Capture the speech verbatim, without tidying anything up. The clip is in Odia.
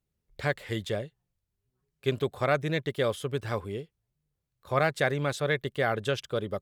ଠାକ୍ ହେଇଯାଏ, କିନ୍ତୁ ଖରାଦିନେ ଟିକେ ଅସୁବିଧା ହୁଏ, ଖରା ଚାରି ମାସରେ ଟିକେ ଆଡ଼ଜଷ୍ଟ କରିବା